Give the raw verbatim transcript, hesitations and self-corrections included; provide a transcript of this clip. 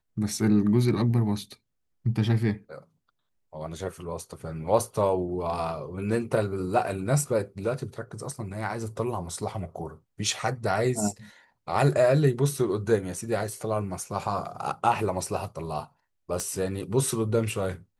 بس الجزء الأكبر واسطة. أنت شايف إيه؟ هو انا شايف الواسطه فعلا واسطه و... وان انت لا الناس بقت دلوقتي بتركز اصلا ان هي عايزه تطلع مصلحه من الكوره، مفيش حد آه. عايز على الاقل يبص لقدام. يا سيدي عايز تطلع المصلحه، احلى مصلحه تطلعها، بس يعني بص لقدام شويه.